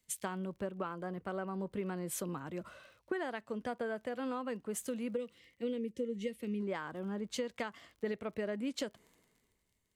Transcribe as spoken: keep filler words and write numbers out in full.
stanno per guarda, ne parlavamo prima nel sommario. Quella raccontata da Terranova in questo libro è una mitologia familiare, una ricerca delle proprie radici